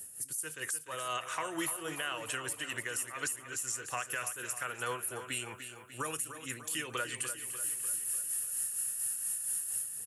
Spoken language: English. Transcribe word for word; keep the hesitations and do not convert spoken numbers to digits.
specifics, but uh, how are we feeling now, generally speaking? Because obviously this is a podcast that is kind of known for being relatively even keel, but as you just